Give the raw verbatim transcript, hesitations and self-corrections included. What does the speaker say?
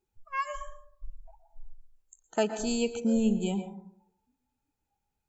Какие книги?